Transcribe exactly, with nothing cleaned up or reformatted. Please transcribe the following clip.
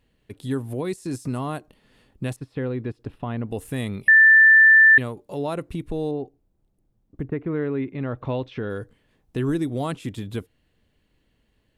Like, your voice is not necessarily this definable thing. You know, a lot of people, particularly in our culture, they really want you to def-